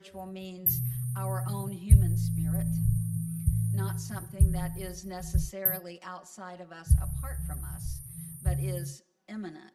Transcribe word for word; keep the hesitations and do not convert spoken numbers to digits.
Spiritual means our own human spirit, not something that is necessarily outside of us, apart from us, but is immanent